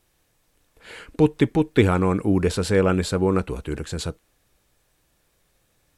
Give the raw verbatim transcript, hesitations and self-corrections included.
Putti Puttihan on Uudessa-Seelannissa vuonna tuhatyhdeksänsataa.